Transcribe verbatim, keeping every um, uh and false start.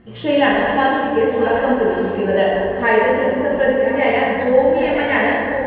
രക്ഷയിലാണ് plastic case തുടക്കം കുറിച്ചിരിക്കുന്നത്. Haritha പ്രതിസന്ധിക്കിരയായ Jomy M N ആണ്